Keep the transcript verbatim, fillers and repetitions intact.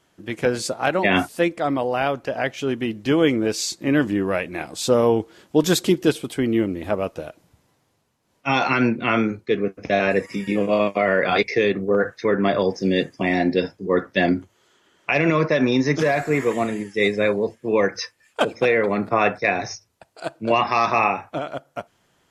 because I don't yeah. think I'm allowed to actually be doing this interview right now. So we'll just keep this between you and me. How about that? Uh, I'm I'm good with that. If you are, I could work toward my ultimate plan to thwart them. I don't know what that means exactly, but one of these days I will thwart the Player One podcast. Mwahaha.